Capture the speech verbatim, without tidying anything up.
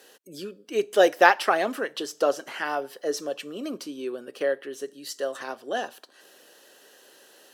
you it like that triumvirate just doesn't have as much meaning to you in the characters that you still have left.